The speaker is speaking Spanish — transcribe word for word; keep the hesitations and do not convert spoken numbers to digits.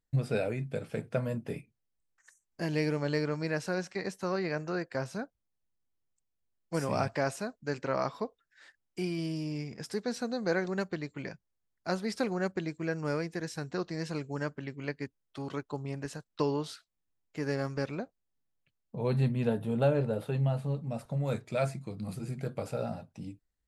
José David, perfectamente. Me alegro, me alegro. Mira, ¿sabes qué? He estado llegando de casa, bueno, a Sí. casa del trabajo, y estoy pensando en ver alguna película. ¿Has visto alguna película nueva interesante o tienes alguna película que tú recomiendes a todos que deban verla? Oye, mira, yo la verdad soy más, o- más como de clásicos. No sé si te pasa a ti.